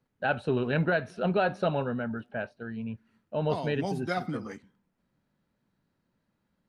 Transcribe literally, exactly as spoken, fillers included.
Absolutely. I'm glad. I'm glad someone remembers Pastorini. Almost oh, made it. Most to the definitely.